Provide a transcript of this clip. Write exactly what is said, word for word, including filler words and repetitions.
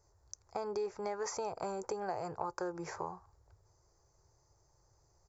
And they've never seen anything like an otter before.